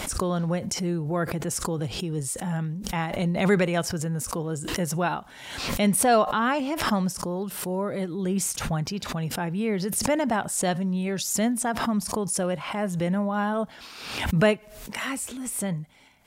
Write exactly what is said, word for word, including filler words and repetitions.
school and went to work at the school that he was um, at, and everybody else was in the school as, as well. And so I have homeschooled for at least twenty, twenty-five years. It's been about seven years since I've homeschooled, so it has been a while. But guys, listen,